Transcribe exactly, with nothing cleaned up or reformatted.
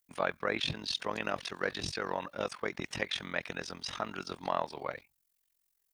vibrations strong enough to register on earthquake detection mechanisms hundreds of miles away.